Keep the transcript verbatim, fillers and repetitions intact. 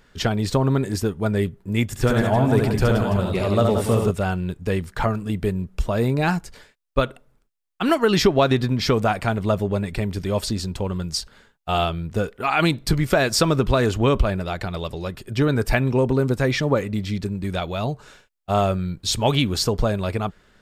the Chinese tournament is that when they need to turn, turn it on, they, they can turn, turn it on a, yeah, a level further than they've currently been playing at. But I'm not really sure why they didn't show that kind of level when it came to the off-season tournaments. Um, that I mean, to be fair, some of the players were playing at that kind of level. Like during the ten Global Invitational, where A D G didn't do that well, um, Smoggy was still playing like an